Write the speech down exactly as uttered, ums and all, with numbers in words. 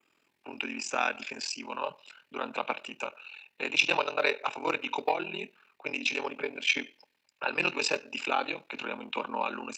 punto di vista difensivo, no? Durante la partita. Eh, decidiamo di andare a favore di Copolli, quindi decidiamo di prenderci almeno due set di Flavio, che troviamo intorno all'uno